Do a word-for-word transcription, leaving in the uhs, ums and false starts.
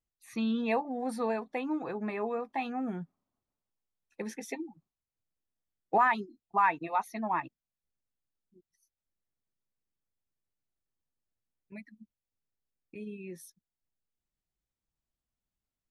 Sim, eu uso, eu tenho, o meu eu tenho um. Eu esqueci o nome. Wine, Wine, eu assino Wine. Muito isso.